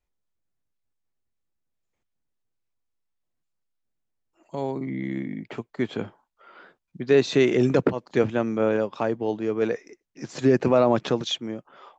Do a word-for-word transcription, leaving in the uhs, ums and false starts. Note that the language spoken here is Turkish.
Oy, çok kötü. Bir de şey elinde patlıyor falan, böyle kayboluyor, böyle silüeti var ama çalışmıyor.